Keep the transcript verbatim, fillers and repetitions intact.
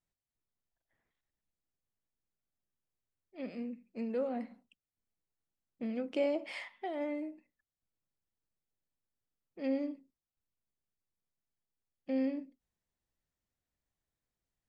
Ừ, ừ, ừ, đúng rồi. Ừ, ok. À, ừ, ừ,